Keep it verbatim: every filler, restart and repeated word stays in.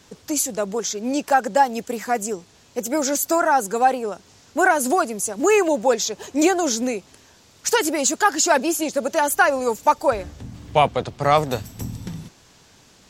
Ты сюда больше никогда не приходил. Я тебе уже сто раз говорила. Мы разводимся, мы ему больше не нужны. Что тебе еще, как еще объяснить, чтобы ты оставил его в покое? Пап, это правда?